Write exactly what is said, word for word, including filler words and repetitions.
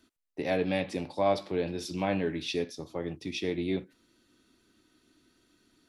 the adamantium claws put in. This is my nerdy shit, so fucking touche to you.